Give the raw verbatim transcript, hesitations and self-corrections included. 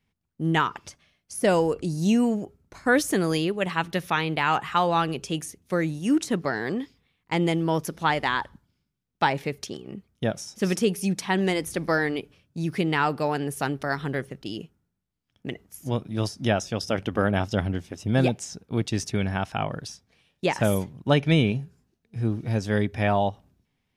not. So you personally would have to find out how long it takes for you to burn and then multiply that by fifteen. Yes. So if it takes you ten minutes to burn, you can now go in the sun for one hundred fifty minutes. Well, you'll yes, you'll start to burn after one hundred fifty minutes, yeah. which is two and a half hours. Yes. So like me, who has very pale